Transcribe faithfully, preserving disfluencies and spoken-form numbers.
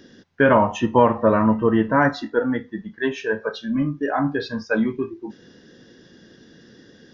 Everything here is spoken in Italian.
Però ci porta alla notorietà e ci permette di crescere facilmente anche senza aiuto di pubblicità.